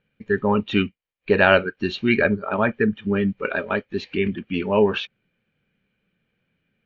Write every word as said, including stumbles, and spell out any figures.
they're going to get out of it this week. I, I like them to win, but I like this game to be lower.